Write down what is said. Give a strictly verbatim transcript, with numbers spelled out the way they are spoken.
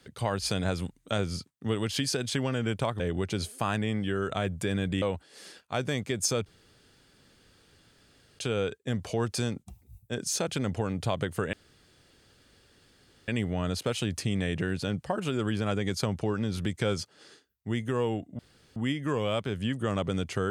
Carson has, has what she said she wanted to talk about, which is finding your identity. So I think it's such a important, it's such an important topic for anyone, especially teenagers. And partially the reason I think it's so important is because we grow, we grow up, if you've grown up in the church,